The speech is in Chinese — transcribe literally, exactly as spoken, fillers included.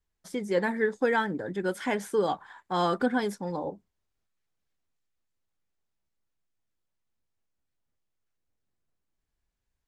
细节，但是会让你的这个菜色呃更上一层楼。